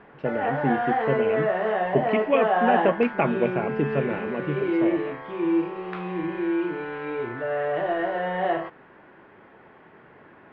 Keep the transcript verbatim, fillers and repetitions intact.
สนามสี่สิบสนามผมคิดว่าน่าจะไม่ต่ำกว่าสามสิบสนามที่ผมสอบอ่ะ